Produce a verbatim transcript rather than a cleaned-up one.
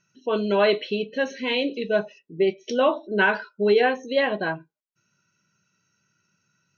von Neupetershain über Wetzlar nach Hoyerswerda.